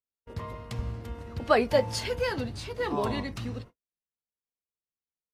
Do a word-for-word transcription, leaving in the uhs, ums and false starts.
오빠 일단 최대한 우리 최대한 어. 머리를 비우고